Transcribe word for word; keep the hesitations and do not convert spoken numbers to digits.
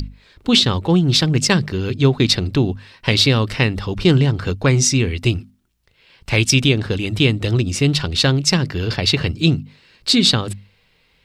不少供应商的价格优惠程度还是要看投片量和关系而定。台积电和联电等领先厂商价格还是很硬，至少